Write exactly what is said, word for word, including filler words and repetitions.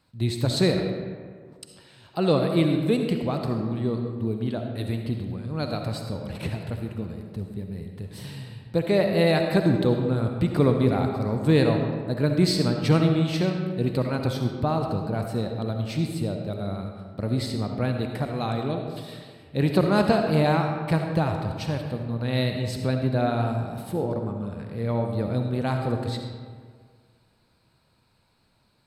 di stasera. Allora, il ventiquattro luglio duemilaventidue è una data storica, tra virgolette ovviamente, perché è accaduto un piccolo miracolo, ovvero la grandissima Joni Mitchell è ritornata sul palco grazie all'amicizia della bravissima Brandi Carlile, è ritornata e ha cantato. Certo, non è in splendida forma, ma è ovvio, è un miracolo che si